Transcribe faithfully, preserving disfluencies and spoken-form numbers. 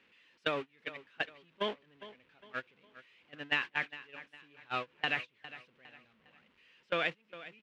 So you're going to cut people, and then you're going to cut marketing, and then that actually they don't see how that actually helps the brand down the line. So I think so. I think